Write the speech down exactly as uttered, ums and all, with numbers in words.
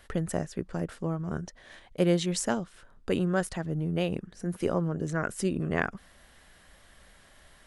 "Princess," replied Florimond, "it is yourself, but you must have a new name, since the old one does not suit you now."